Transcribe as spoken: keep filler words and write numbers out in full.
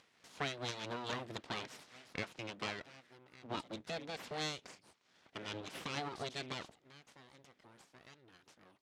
freewheeling all over the place, asking about what we did this week, and then we silently did that natural intercourse for unnatural.